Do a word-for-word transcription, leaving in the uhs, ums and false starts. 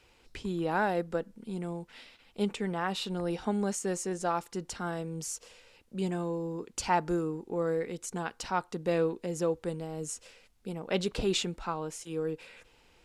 P E I, but, you know, internationally, homelessness is oftentimes, you know, taboo, or it's not talked about as open as, you know, education policy or